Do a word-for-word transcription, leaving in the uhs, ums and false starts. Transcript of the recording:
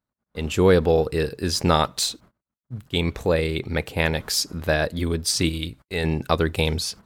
enjoyable is not gameplay mechanics that you would see in other games